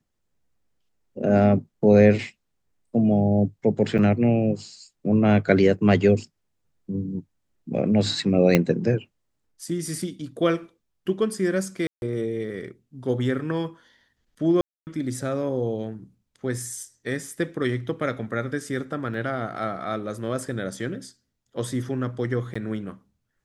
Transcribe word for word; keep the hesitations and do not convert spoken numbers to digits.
a poder como proporcionarnos una calidad mayor. Mm, bueno, no sé si me doy a entender. Sí, sí, sí. ¿Y cuál tú consideras que eh, gobierno pudo haber utilizado pues este proyecto para comprar de cierta manera a, a las nuevas generaciones? ¿O si fue un apoyo genuino?